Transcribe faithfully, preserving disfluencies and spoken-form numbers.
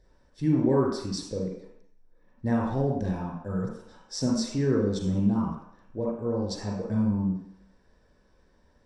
Few words he spake. Now hold thou, earth, since heroes may not what earls have known.